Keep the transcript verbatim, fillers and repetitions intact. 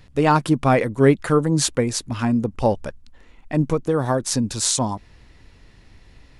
They occupy a great curving space behind the pulpit and put their hearts into song.